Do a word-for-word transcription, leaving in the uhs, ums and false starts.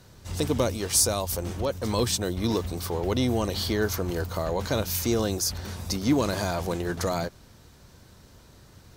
Think about yourself and what emotion are you looking for? What do you want to hear from your car? What kind of feelings do you want to have when you're driving?